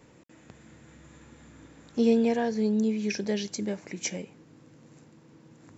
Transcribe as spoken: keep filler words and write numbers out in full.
я ни разу не вижу даже тебя включай